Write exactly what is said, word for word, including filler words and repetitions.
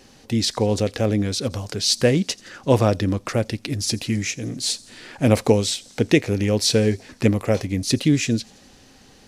These calls are telling us about the state of our democratic institutions, and of course, particularly also democratic institutions